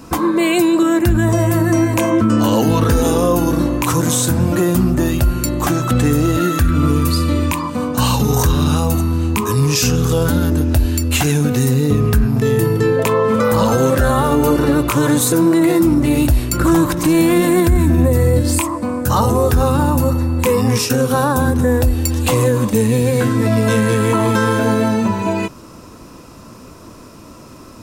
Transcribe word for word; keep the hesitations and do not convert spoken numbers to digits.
мен көрген ауыр ауыр күрсінгендей көктеміз, ауық ауық үн шығады кеудемнен. Ауыр ауыр күрсінгендей көктеміз, ауық ауық үн шығады кеудемнен.